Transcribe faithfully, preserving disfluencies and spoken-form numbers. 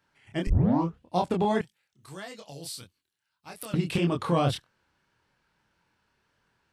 And off the board, Greg Olsen. I thought he came across